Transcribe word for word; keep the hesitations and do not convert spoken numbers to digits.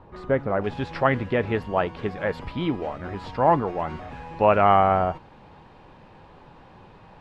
expected. I was just trying to get his, like, his S P one, or his stronger one, but, uh...